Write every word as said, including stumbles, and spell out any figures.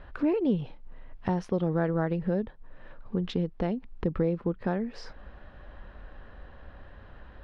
"Granny," asked Little Red Riding Hood, when she had thanked the brave woodcutters,